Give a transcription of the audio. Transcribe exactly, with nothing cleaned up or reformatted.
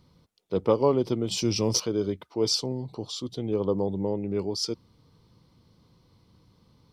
La parole est à Monsieur Jean-Frédéric Poisson, pour soutenir l'amendement numéro sept.